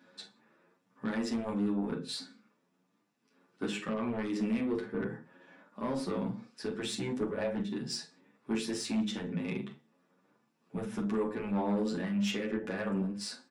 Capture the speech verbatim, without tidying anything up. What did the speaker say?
rising over the woods. The strong rays enabled her also to perceive the ravages which the siege had made, with the broken walls and shattered battlements